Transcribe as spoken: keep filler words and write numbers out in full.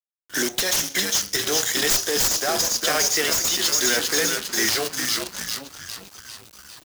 Le cajou est donc une espèce d'arbre caractéristique de la plaine des joncs.